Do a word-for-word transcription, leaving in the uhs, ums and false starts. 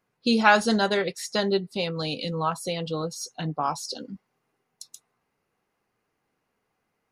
He has another extended family in Los Angeles and Boston.